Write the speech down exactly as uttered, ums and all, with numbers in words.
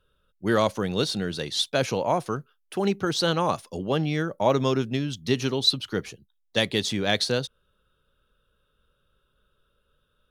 We're offering listeners a special offer, twenty percent off a one-year Automotive News digital subscription. That gets you access